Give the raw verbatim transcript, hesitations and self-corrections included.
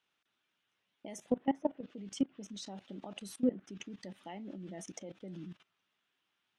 Er ist Professor für Politikwissenschaft am Otto-Suhr-Institut der Freien Universität Berlin.